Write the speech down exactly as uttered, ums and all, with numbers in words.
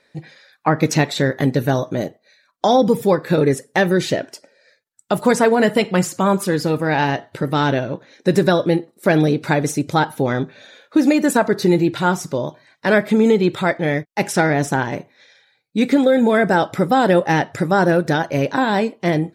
architecture, and development, all before code is ever shipped. Of course, I want to thank my sponsors over at Privado, the development-friendly privacy platform, who's made this opportunity possible, and our community partner, X R S I. You can learn more about Privado at privado dot A I and